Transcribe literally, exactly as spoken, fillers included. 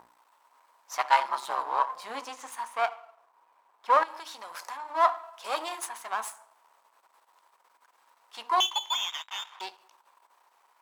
社会保障を充実させ、教育費の負担を軽減させます。気候